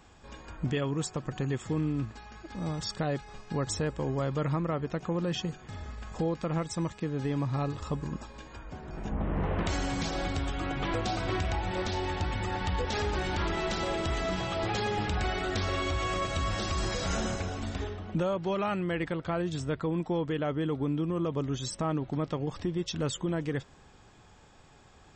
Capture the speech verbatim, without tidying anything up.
بیا وروسته په ټلیفون، سکایپ، واتس اپ او وایبر هم رابطه کولای شئ. خو تر هر څه مخکې د دې مهال خبرونه. د بولان میډیکل کالج زده کوونکو بیلابېلو ګوندونو له بلوچستان حکومت غوښتي دي چې لسګونه گرفت